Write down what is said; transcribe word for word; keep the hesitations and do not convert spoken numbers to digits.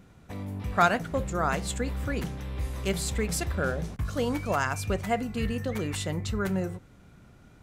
Product will dry streak-free. If streaks occur, clean glass with heavy-duty dilution to remove